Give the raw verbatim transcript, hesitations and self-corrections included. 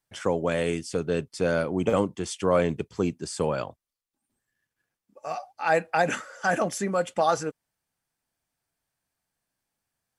natural way so that uh, we don't destroy and deplete the soil? Uh, I, I, I don't see much positive.